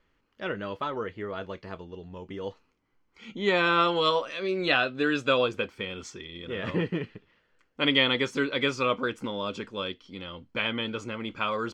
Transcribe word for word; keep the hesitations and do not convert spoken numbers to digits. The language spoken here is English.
I don't know, if I were a hero, I'd like to have a little mobile. Yeah, well, I mean, yeah, there is always that fantasy, you know? Yeah. And again, I guess there, I guess it operates in the logic like, you know, Batman doesn't have any powers,